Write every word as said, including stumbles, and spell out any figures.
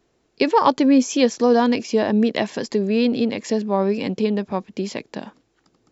even optimists see a slowdown next year amid efforts to rein in excess borrowing and tame the property sector